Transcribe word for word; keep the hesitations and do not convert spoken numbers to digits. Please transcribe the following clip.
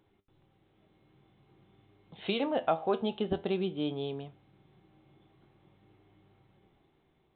фильмы охотники за привидениями